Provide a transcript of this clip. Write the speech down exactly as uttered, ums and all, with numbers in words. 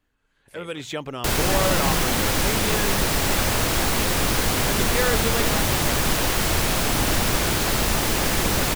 Everybody's jumping on board, offering their opinions. And the viewers are like,